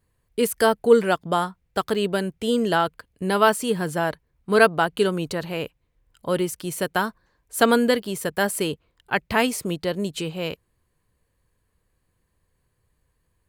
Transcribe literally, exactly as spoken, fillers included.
اس کا کل رقبہ تقریباً تین لاکھ نواسی ہزار مربع کلومیٹر ہے اور اس کی سطح سمندر کی سطح سے اٹھایس میٹر نیچے ہے۔